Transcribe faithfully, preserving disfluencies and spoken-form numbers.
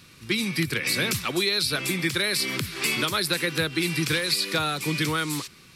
vint-i-tres, eh? Avui és vint-i-tres de maig d'aquest vint-i-tres que continuem